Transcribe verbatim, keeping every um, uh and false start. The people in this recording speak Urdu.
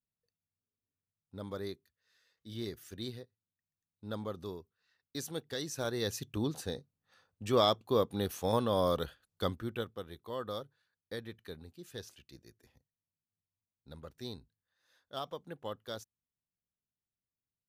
نمبر ایک، یہ فری ہے۔ نمبر دو، اس میں کئی سارے ایسے ٹولز ہیں جو آپ کو اپنے فون اور کمپیوٹر پر ریکارڈ اور ایڈٹ کرنے کی فیسلٹی دیتے ہیں۔ نمبر تین، آپ اپنے پوڈ کاسٹ